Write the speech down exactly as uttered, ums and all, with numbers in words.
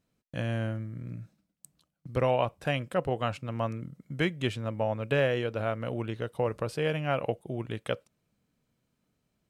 eh, bra att tänka på kanske när man bygger sina banor, det är ju det här med olika korgplaceringar och olika